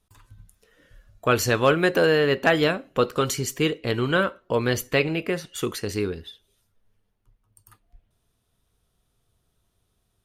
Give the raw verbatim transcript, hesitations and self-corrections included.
Qualsevol mètode de talla pot consistir en una o més tècniques successives.